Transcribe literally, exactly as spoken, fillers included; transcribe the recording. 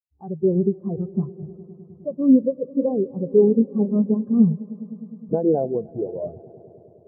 at ability chiropractic. Schedule your visit today at ability chiro dot com. ninety-nine point one P O R.